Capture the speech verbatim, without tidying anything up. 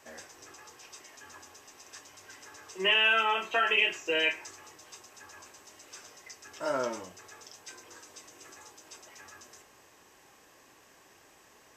No, I'm starting to get sick. Oh.